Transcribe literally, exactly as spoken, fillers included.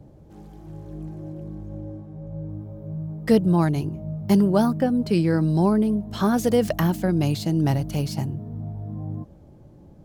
Good morning, and welcome to your morning positive affirmation meditation.